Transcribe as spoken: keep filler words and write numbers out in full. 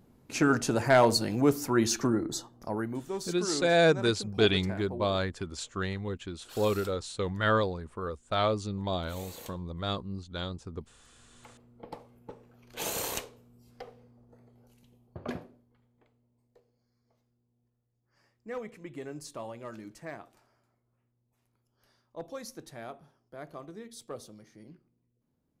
to the housing with three screws. I'll remove those screws. It is sad this bidding goodbye to the stream, which has floated us so merrily for a thousand miles from the mountains down to the... Now we can begin installing our new tap. I'll place the tap back onto the espresso machine.